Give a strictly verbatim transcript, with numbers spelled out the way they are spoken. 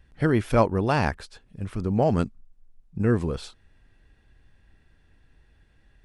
Harry felt relaxed and, for the moment, nerveless.